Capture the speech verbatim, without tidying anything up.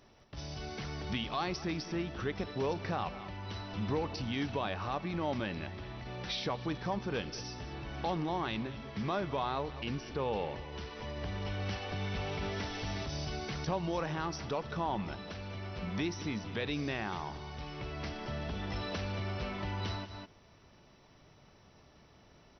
The I C C Cricket World Cup, brought to you by Harvey Norman. Shop with confidence. Online, mobile, in-store. tom waterhouse dot com. This is Betting Now.